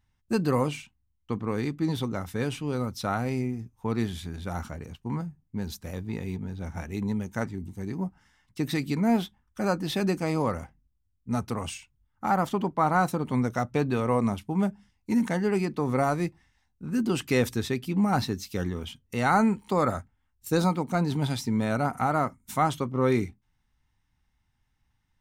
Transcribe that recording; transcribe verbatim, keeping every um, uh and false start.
Δεν τρως το πρωί, πίνεις τον καφέ σου, ένα τσάι χωρίς ζάχαρη, ας πούμε, με στέβια ή με ζαχαρίνη ή με κάτι τέτοιο, και ξεκινάς κατά τις έντεκα η ώρα να τρως. Άρα αυτό το παράθυρο των δεκαπέντε ωρών, ας πούμε, είναι καλύτερο, γιατί το βράδυ δεν το σκέφτεσαι, κοιμάσαι έτσι κι αλλιώς. Εάν τώρα θες να το κάνεις μέσα στη μέρα, άρα φας το πρωί,